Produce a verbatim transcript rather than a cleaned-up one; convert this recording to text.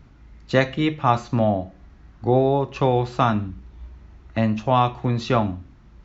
Jacki Passmore Goh Choo San and Chua Koon Siong